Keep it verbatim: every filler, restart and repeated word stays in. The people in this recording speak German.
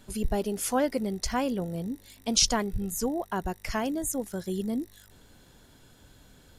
Wie bei den folgenden Teilungen entstanden so aber keine souveränen